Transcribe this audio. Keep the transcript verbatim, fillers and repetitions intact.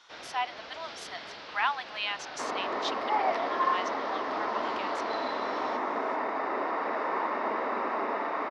Inside in the middle of a sentence and growlingly asked Miss Snaith if she couldn't economize on the low carbonic acid.